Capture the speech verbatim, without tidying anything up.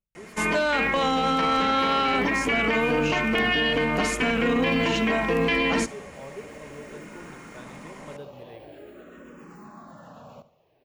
मदद मिलेगी।